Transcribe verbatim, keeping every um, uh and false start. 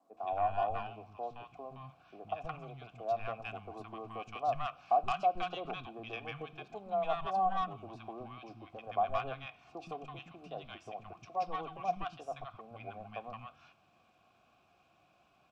나와 나옴으로써 조금 상승률이 좀 제한되는 모습을 보여줬지만 아직까지 그래도 이제 매물대 조금이나마 소화하는 모습을 보여주고 있기 때문에 만약에 지속적인 피티지가 있을 경우 추가적으로 스마트시티가 갖고 있는 모멘텀은